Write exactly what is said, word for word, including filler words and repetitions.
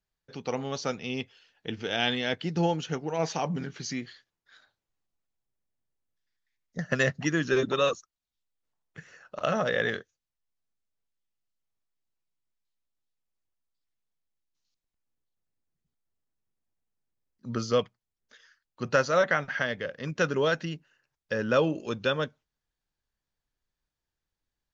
وطالما مثلا ايه الف... يعني اكيد هو مش هيكون اصعب من الفسيخ. يعني اكيد مش هيكون اصعب. اه يعني. بالظبط. كنت هسألك عن حاجة، انت دلوقتي آه، لو قدامك